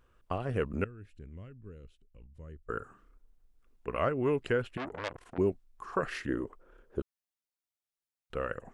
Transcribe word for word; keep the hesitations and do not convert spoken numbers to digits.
I have nourished in my breast a viper, but I will cast you off, will crush you, his style.